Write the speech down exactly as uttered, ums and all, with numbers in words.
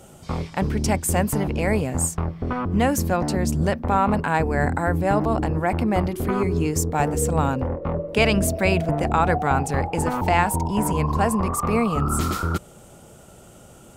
and protect sensitive areas. Nose filters, lip balm, and eyewear are available and recommended for your use by the salon. Getting sprayed with the Auto Bronzer is a fast, easy, and pleasant experience.